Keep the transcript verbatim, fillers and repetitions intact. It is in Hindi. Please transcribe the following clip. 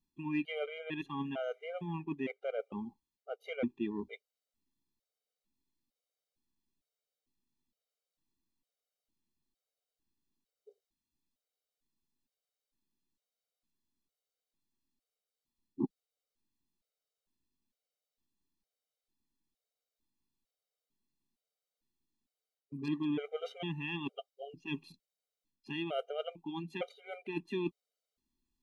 मूवी के अभी मेरे सामने आ जाती है, मैं उनको देखता रहता हूँ, अच्छी लगती है वो भी। बिल्कुल बिल्कुल उसमें है मतलब कॉन्सेप्ट, सही बात है, मतलब कॉन्सेप्ट भी उनके अच्छे होते